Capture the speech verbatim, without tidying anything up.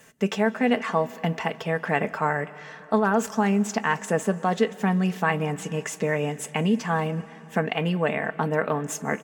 The CareCredit Health and Pet Care Credit Card allows clients to access a budget-friendly financing experience anytime, from anywhere on their own smart